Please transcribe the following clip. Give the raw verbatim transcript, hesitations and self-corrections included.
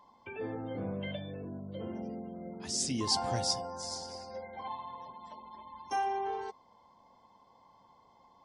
I see his presence.